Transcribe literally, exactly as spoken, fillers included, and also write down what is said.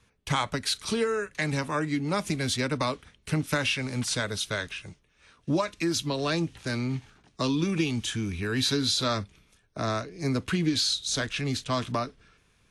topics clear and have argued nothing as yet about confession and satisfaction. What is Melanchthon alluding to here? He says uh, uh, in the previous section, he's talked about